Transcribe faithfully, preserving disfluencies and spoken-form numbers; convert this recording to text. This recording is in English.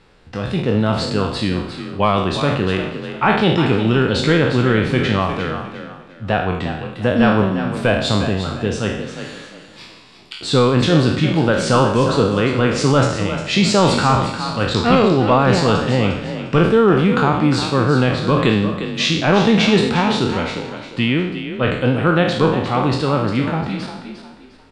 I think enough still to wildly speculate. I can't think of liter- a straight up literary fiction author that would do that. That, that would fetch something like this. Like, so in terms of people that sell books of late, like Celeste Ng, she sells copies. Like, so people oh, will buy yeah. Celeste Ng. But if there are review copies for her next book, and she, I don't think she has passed the threshold. Do you? Like, and her next book will probably still have review copies.